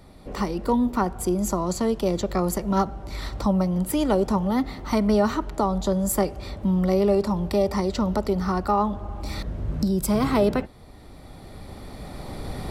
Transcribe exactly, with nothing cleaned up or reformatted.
提供發展所需嘅足夠食物，同明知女童呢係未有恰當進食，唔理女童嘅體重不斷下降，而且係不